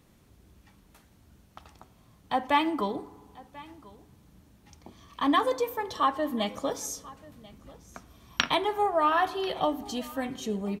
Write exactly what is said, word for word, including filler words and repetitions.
A bangle. A bangle. Another different type of necklace. And a variety of different jewellery